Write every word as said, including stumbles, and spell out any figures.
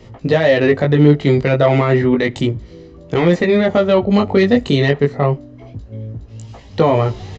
Já era, cadê meu time pra dar uma ajuda aqui? Vamos ver se ele vai fazer alguma coisa aqui, né, pessoal? Toma.